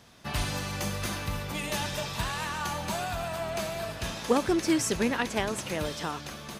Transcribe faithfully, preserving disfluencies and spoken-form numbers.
Welcome to Sabrina Artel's Trailer Talk.